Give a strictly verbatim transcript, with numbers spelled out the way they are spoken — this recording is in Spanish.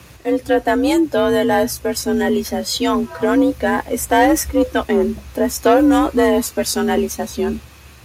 El tratamiento de la despersonalización crónica está descrito en "Trastorno de despersonalización".